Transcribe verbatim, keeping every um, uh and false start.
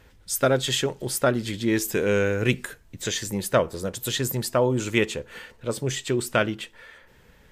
staracie się ustalić, gdzie jest Rick i co się z nim stało. To znaczy, co się z nim stało, już wiecie. Teraz musicie ustalić,